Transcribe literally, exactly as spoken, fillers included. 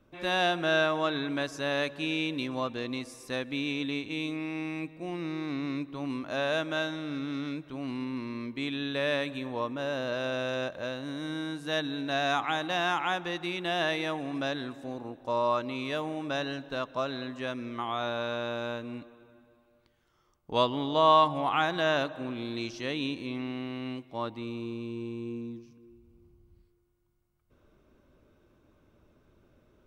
اليتامى والمساكين وابن السبيل إن كنتم آمنتم بالله وما أنزلنا على عبدنا يوم الفرقان يوم التقى الجمعان والله على كل شيء قدير.